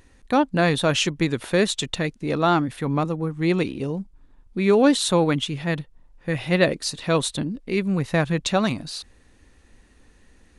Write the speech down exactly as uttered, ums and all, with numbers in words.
God knows I should be the first to take the alarm if your mother were really ill. We always saw when she had her headaches at Helston, even without her telling us.